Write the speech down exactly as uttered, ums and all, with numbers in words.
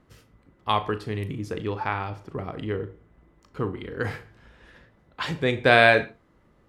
opportunities that you'll have throughout your career. I think that